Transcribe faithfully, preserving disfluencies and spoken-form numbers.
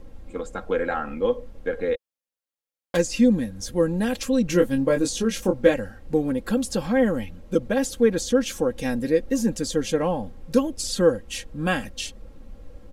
che lo sta querelando, perché as humans, we're naturally driven by the search for better. But when it comes to hiring, the best way to search for a candidate isn't to search at all. Don't search, match